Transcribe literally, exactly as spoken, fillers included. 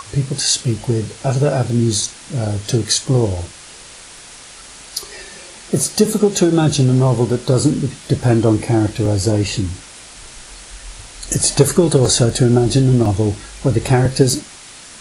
people to speak with, other avenues uh, to explore. It's difficult to imagine a novel that doesn't depend on characterization. It's difficult also to imagine a novel where the characters